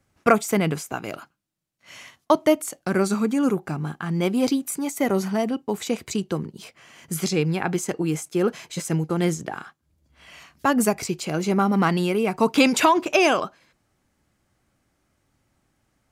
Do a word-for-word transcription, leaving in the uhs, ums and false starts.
Proč se nedostavil? Otec rozhodil rukama a nevěřícně se rozhlédl po všech přítomných. Zřejmě, aby se ujistil, že se mu to nezdá. Pak zakřičel, že mám manýry jako Kim Jong-il.